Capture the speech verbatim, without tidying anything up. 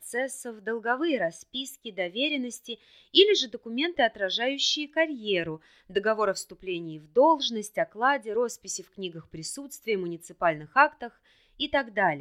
процессов, долговые расписки, доверенности или же документы, отражающие карьеру, договор о вступлении в должность, окладе, росписи в книгах присутствия, муниципальных актах и так далее.